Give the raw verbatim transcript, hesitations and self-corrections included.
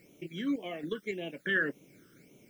You are looking at a pair of